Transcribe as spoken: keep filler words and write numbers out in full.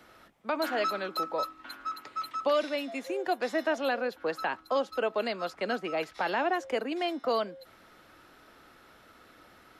Vamos allá con el cuco. Por veinticinco pesetas la respuesta. Os proponemos que nos digáis palabras que rimen con